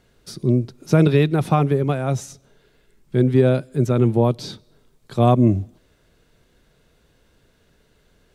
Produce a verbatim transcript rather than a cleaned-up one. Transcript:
Und sein Reden erfahren wir immer erst, wenn wir in seinem Wort graben.